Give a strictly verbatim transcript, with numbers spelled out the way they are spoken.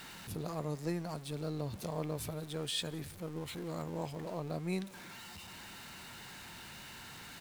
في الأراضين عجل الله تعالى فرجه الشريف بالروح وأرواح العالمين.